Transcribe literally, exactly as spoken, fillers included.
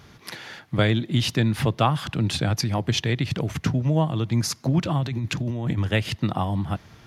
weil ich den Verdacht, und der hat sich auch bestätigt, auf Tumor, allerdings gutartigen Tumor im rechten Arm hatte.